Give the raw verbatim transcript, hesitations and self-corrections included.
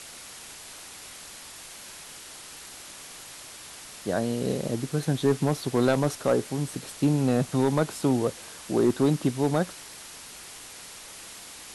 يعني اديك مثلا شايف مصر كلها ماسكه ايفون ستاشر برو ماكس و عشرين برو ماكس.